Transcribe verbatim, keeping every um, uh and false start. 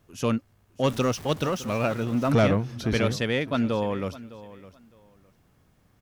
son otros, otros, valga la redundancia, claro, sí, pero sí. se ve cuando los...